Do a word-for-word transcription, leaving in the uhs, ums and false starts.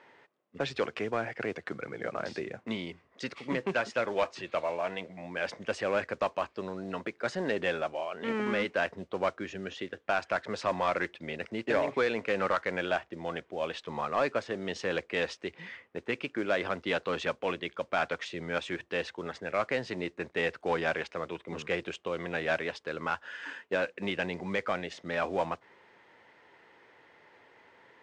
Tai sitten jollekin ei vaan ehkä riitä kymmenen miljoonaa, en tiedä. Niin. Sitten kun mietitään sitä Ruotsia tavallaan, niin mun mielestä mitä siellä on ehkä tapahtunut, niin on pikkasen edellä vaan niin kuin mm. meitä. Että nyt on vaan kysymys siitä, että päästäänkö me samaan rytmiin. Että niiden niin kuin elinkeinorakenne lähti monipuolistumaan aikaisemmin selkeästi. Ne teki kyllä ihan tietoisia politiikkapäätöksiä myös yhteiskunnassa. Ne rakensi niiden T and K-järjestelmää, tutkimuskehitystoiminnan järjestelmää ja niitä niin kuin mekanismeja huomattavasti.